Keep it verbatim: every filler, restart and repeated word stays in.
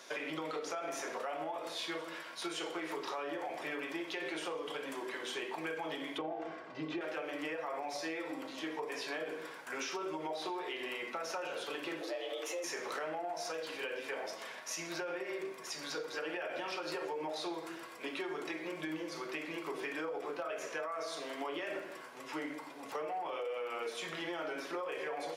C'est évident comme ça, mais c'est vraiment sur ce sur quoi il faut travailler en priorité, quel que soit votre niveau, que vous soyez complètement débutant, D J intermédiaire, avancé ou D J professionnel. Le choix de vos morceaux et les passages sur lesquels vous allez mixer, c'est vraiment ça qui fait la différence. Si vous, avez, si vous, vous arrivez à bien choisir vos morceaux, mais que vos techniques de mix, vos techniques au fader, au potard, et cetera sont moyennes, vous pouvez vraiment euh, sublimer un dance floor et faire en sorte